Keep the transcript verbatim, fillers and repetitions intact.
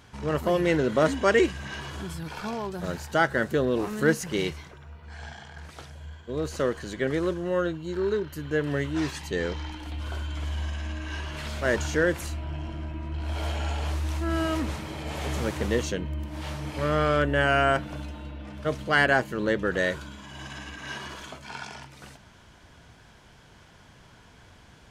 You want to follow me into the bus, buddy? I'm so cold. Oh, Stalker, I'm feeling a little frisky. A little sore because there's going to be a little more loot than we're used to. Buy shirts. Um, what's in the condition? Oh, nah. No plaid after Labor Day.